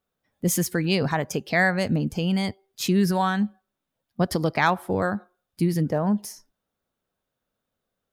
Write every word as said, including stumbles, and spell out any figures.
This is for you, how to take care of it, maintain it, choose one, what to look out for, do's and don'ts.